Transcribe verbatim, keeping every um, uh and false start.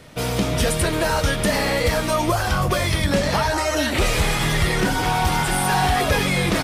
Just another day in the world we live. I need a hero.